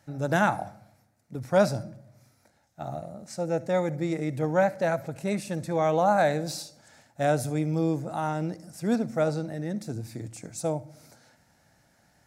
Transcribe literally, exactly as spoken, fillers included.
the now, the present, uh, so that there would be a direct application to our lives as we move on through the present and into the future. So